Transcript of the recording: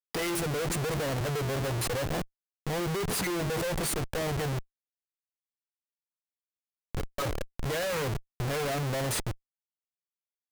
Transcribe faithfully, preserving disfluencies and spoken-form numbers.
تلاقي سندوتش برجر، انا بحب البرجر بصراحه، والبيبسي والبطاطس وبتاع كده جامد. هو عم بنص